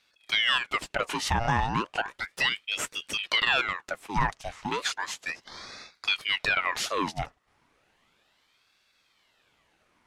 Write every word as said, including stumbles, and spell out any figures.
талантов профессиональной компетентности, темпераментов, ярких личностей, как Ньютон создан.